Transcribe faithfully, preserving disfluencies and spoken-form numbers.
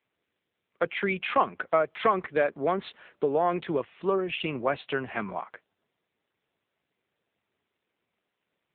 A tree trunk, a trunk that once belonged to a flourishing western hemlock.